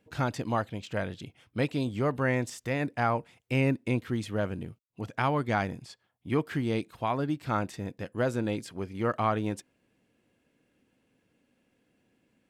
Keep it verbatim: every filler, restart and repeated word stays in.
content marketing strategy, making your brand stand out and increase revenue. With our guidance, you'll create quality content that resonates with your audience.